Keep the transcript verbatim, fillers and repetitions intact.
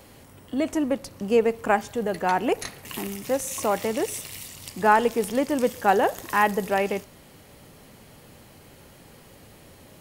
little bit gave a crush to the garlic and just saute this. Garlic is little bit color, add the dried